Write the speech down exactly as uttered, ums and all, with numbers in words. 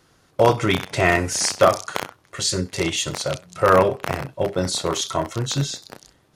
Audrey Tang's stock presentations at Perl and open source conferences